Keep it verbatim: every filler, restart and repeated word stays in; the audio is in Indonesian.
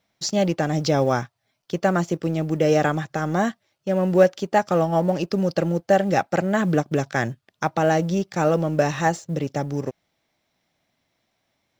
khususnya di tanah Jawa. Kita masih punya budaya ramah tamah yang membuat kita kalau ngomong itu muter-muter nggak pernah belak-belakan. Apalagi kalau membahas berita buruk.